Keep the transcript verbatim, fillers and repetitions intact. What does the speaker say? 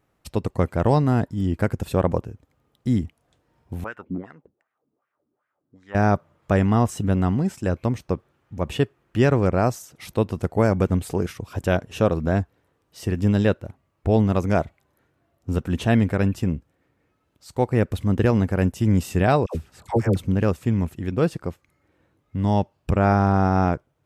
что такое корона и как это все работает. И в этот момент я поймал себя на мысли о том, что вообще первый раз что-то такое об этом слышу. Хотя, еще раз, да, середина лета, полный разгар, за плечами карантин. Сколько я посмотрел на карантине сериалов, сколько я посмотрел фильмов и видосиков, но про